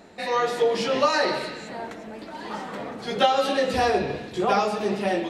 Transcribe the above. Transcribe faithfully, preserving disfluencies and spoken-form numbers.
For our social life. twenty ten. twenty ten.